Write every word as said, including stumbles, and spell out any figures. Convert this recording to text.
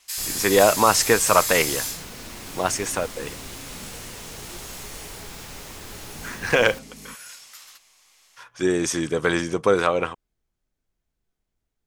Sería más que estrategia. Más que estrategia. Sí, sí, te felicito por esa buena.